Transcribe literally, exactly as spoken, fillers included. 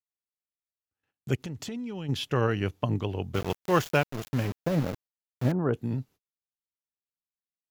The continuing story of Bungalow Bill, of course, that was made famous and written